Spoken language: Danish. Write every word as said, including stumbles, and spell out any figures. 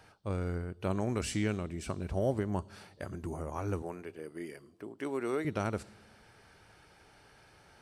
Øh, der er nogen, der siger, når de er sådan lidt hårde ved mig, jamen du har jo aldrig vundet det der V M. Du, det var det jo ikke dig, der...